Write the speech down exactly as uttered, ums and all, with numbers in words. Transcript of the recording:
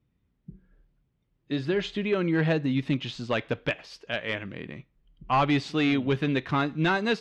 Is there a studio in your head that you think just is like the best at animating? Obviously, within the con, not